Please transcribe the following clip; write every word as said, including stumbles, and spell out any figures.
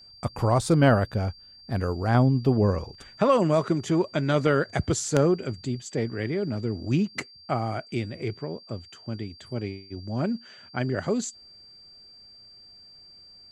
across America and around the world. Hello and welcome to another episode of Deep State Radio, another week uh, in April of twenty twenty-one. I'm your host,